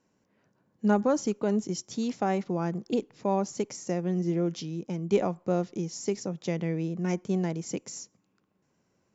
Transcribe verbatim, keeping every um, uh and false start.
Number sequence is T five one eight four six seven zero G and date of birth is six of January nineteen ninety six